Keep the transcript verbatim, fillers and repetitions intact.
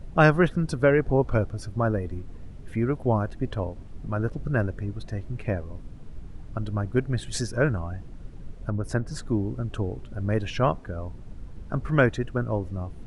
I have written to very poor purpose of my lady, if you require to be told that my little Penelope was taken care of, under my good mistress's own eye, and was sent to school and taught and made a sharp girl, and promoted when old enough